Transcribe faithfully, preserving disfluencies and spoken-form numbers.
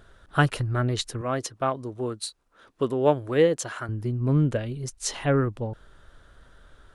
I can manage to write about the woods, but the one we're to hand in Monday is terrible.